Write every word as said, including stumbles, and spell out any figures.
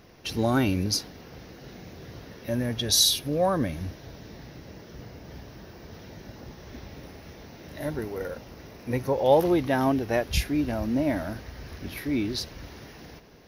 lines, and they're just swarming everywhere. And they go all the way down to that tree down there, the trees,